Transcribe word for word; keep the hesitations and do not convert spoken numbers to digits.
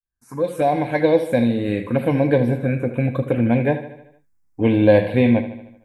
بس بص، اهم حاجه بس يعني كنافه المانجا بالذات ان انت تكون مكتر المانجا والكريمه.